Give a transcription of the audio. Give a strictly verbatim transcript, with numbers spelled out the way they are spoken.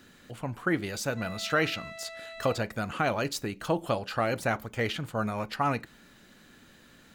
from previous administrations. Kotek then highlights the Coquille tribe's application for an electronic